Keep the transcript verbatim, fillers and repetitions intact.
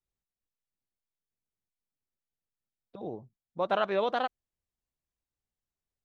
Tú. Bota rápido, bota rápido.